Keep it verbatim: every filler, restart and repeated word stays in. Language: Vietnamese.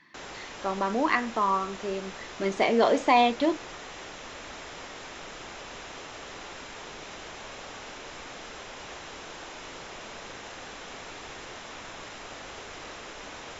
Còn mà muốn an toàn thì mình sẽ gửi xe trước.